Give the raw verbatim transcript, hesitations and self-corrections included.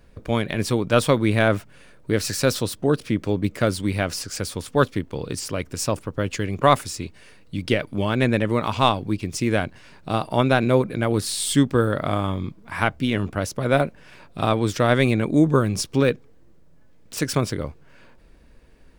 point. And so that's why we have we have successful sports people, because we have successful sports people. It's like the self-perpetuating prophecy. You get one, and then everyone, aha, we can see that. Uh, on that note, and I was super um, happy and impressed by that, I uh, was driving in an Uber in Split six months ago.